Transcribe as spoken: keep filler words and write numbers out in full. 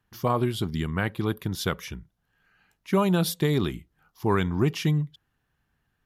Fathers of the Immaculate Conception. Join us daily for enriching